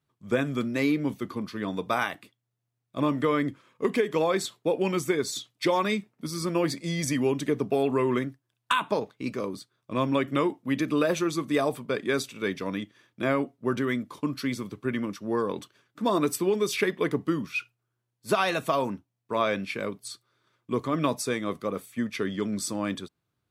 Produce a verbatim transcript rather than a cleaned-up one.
then the name of the country on the back. And I'm going, okay guys, what one is this? Johnny, this is a nice easy one to get the ball rolling. Apple, he goes. And I'm like, no, we did letters of the alphabet yesterday, Johnny. Now we're doing countries of the pretty much world. Come on, it's the one that's shaped like a boot. Xylophone, Brian shouts. Look, I'm not saying I've got a future young scientist